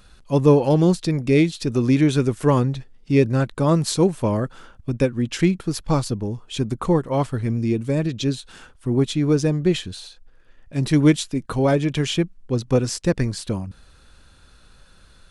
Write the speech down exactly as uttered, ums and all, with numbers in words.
Although almost engaged to the leaders of the Fronde, he had not gone so far but that retreat was possible should the court offer him the advantages for which he was ambitious, and to which the coadjutorship was but a stepping-stone.